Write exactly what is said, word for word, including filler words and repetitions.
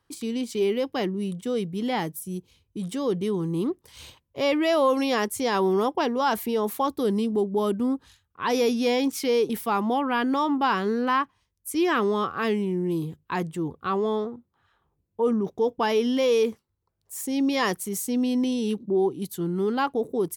oríṣiríṣi eré pẹ̀lú ijó ìbílẹ̀ àti ijó òde òní. Eré orin àti àwòrán pẹ̀lú àfihàn fọ́tò ní gbogbo ọdún. Ayẹyẹ ń ṣe ìfàmọ́ra nọ́mbà ńlá tí àwọn arìnrìn-àjò, àwọn olùkópa ilé Simi àti Simi ní ipò ìtùnú lákòókò tí